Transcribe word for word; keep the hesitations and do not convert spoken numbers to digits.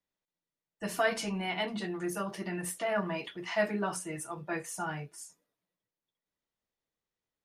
The fighting near Engen resulted in a stalemate with heavy losses on both sides.